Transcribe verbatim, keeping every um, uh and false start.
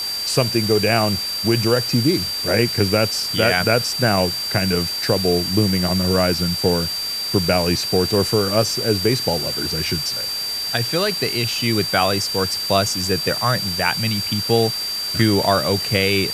something go down with DirecTV, right? Because that's that yeah. that's now kind of trouble looming on the horizon for for Bally Sports, or for us as baseball lovers, I should say. I feel like the issue with Bally Sports Plus is that there aren't that many people who are okay